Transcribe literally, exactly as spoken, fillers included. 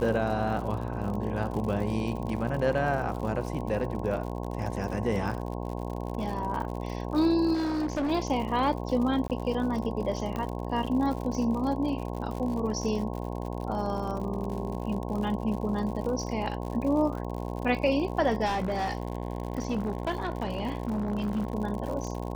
Dara? Wah, alhamdulillah aku baik. Gimana Dara? Aku harap sih Dara juga sehat-sehat aja ya. Ya, hmm, sebenarnya sehat, cuman pikiran lagi tidak sehat karena pusing banget nih. Aku ngurusin em, himpunan-himpunan terus kayak, aduh, mereka ini pada gak ada kesibukan apa ya ngomongin himpunan terus.